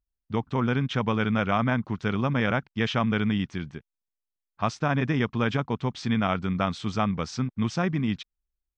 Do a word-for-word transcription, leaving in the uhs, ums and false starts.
Doktorların çabalarına rağmen kurtarılamayarak, yaşamlarını yitirdi. Hastanede yapılacak otopsinin ardından Suzan Basın, Nusaybin ilçe